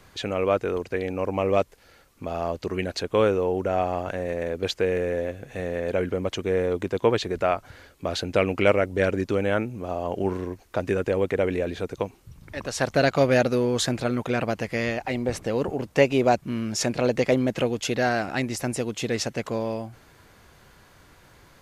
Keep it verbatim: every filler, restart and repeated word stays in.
profesional bat edo urtegi normal bat ba, turbinatzeko edo ura e, beste e, erabilpen batzuk eukiteko, baizik eta ba, zentral nuklearrak behar dituenean ba, ur kantitate hauek erabili ahal izateko. Eta zertarako behar du zentral nuklear batek hainbeste ur? Urtegi bat mm, zentraletek hain metro gutxira, hain distantzia gutxira izateko?